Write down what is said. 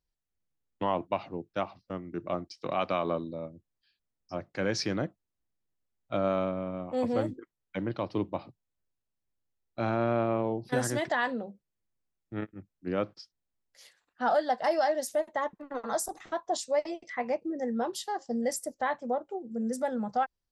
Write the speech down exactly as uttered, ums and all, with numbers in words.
على البحر وبتاع، حرفيا بيبقى انت تبقى قاعده على ال... على الكراسي هناك. آه حرفيا مهم. بيعملك على طول البحر. آه وفي انا حاجات سمعت كتير. عنه. م- م. بجد. هقول لك، ايوه ايوه سمعت عنه. انا اصلا حاطه شويه حاجات من الممشى في الليست بتاعتي برضو بالنسبه للمطاعم